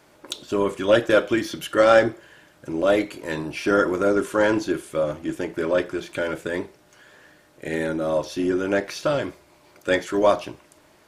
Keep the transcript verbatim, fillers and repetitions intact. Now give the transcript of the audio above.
So if you like that, please subscribe and like and share it with other friends if uh, you think they like this kind of thing. And I'll see you the next time. Thanks for watching.